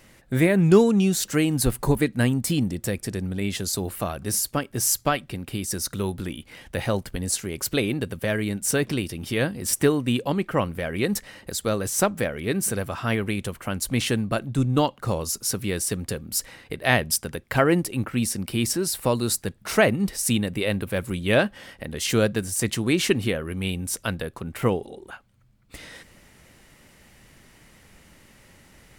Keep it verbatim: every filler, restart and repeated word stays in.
There are no new strains of COVID nineteen detected in Malaysia so far, despite the spike in cases globally. The Health Ministry explained that the variant circulating here is still the Omicron variant, as well as subvariants that have a higher rate of transmission but do not cause severe symptoms. It adds that the current increase in cases follows the trend seen at the end of every year and assured that the situation here remains under control.